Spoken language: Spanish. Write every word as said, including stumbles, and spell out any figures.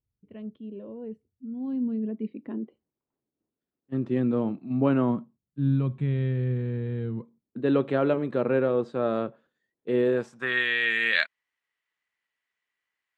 tranquilo, es muy, muy gratificante. Entiendo. Bueno, lo que de lo que habla mi carrera, o sea, es de